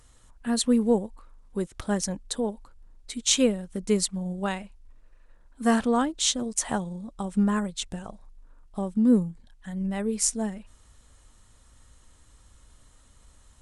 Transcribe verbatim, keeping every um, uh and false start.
as we walk with pleasant talk to cheer the dismal way. That light shall tell of marriage bell, of moon and merry sleigh.